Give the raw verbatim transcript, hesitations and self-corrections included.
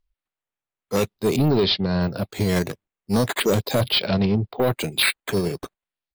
But the Englishman appeared not to attach any importance to it.